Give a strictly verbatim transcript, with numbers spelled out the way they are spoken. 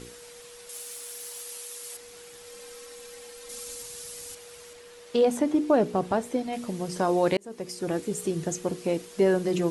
Y este tipo de papas tiene como sabores o texturas distintas porque de donde yo